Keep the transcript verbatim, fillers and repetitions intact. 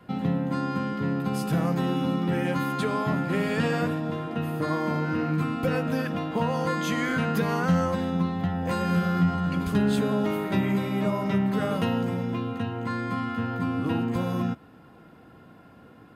It's time you lift your head from the bed that holds you down and put your feet on the ground.